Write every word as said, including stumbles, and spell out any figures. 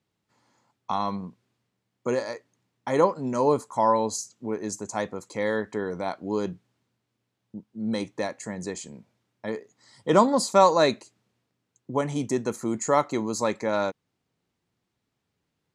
Um, but I, I don't know if Carl's is the type of character that would make that transition. I, it almost felt like when he did the food truck, it was like a,